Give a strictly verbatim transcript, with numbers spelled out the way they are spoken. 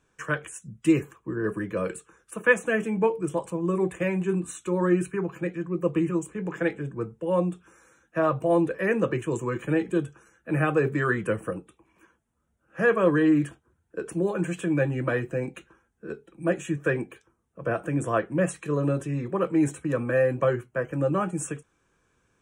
tracks death wherever he goes. It's a fascinating book. There's lots of little tangents, stories, people connected with the Beatles, people connected with Bond, how Bond and the Beatles were connected, and how they're very different. Have a read. It's more interesting than you may think. It makes you think about things like masculinity, what it means to be a man, both back in the nineteen sixties